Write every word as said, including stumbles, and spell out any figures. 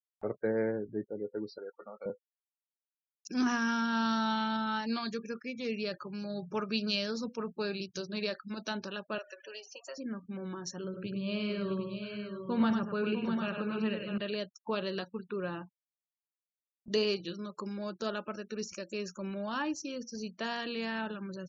parte de Italia te gustaría conocer? Ah, no, yo creo que yo iría como por viñedos o por pueblitos, no iría como tanto a la parte turística, sino como más a los viñedos, o más a pueblitos para conocer en realidad cuál es la cultura de ellos, no como toda la parte turística que es como, ay, sí, esto es Italia, hablamos así